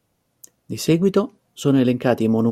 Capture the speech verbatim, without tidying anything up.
Di seguito sono elencati i monumenti